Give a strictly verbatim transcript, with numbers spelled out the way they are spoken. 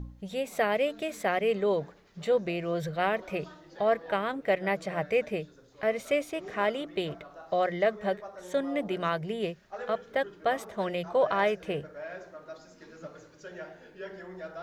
ये सारे के सारे लोग, जो बेरोज़गार थे, और काम करना चाहते थे, अरसे से खाली पेट, और लगभग सुन्न दिमाग लिए, अब तक पस्त होने को आए थे।